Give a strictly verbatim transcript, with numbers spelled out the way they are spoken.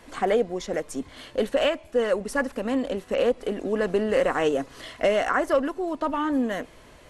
حلايب وشلاتين الفئات، وبيستهدف كمان الفئات الاولى بالرعايه. عايزه اقول لكم طبعا